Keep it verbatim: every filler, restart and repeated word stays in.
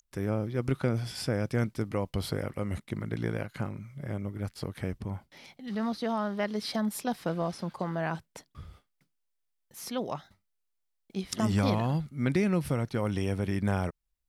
lite. Jag, jag brukar säga att jag inte är bra på så jävla mycket, men det lilla jag kan är jag nog rätt så okej på. Du måste ju ha en väldigt känsla för vad som kommer att slå i framtiden. Ja, men det är nog för att jag lever i när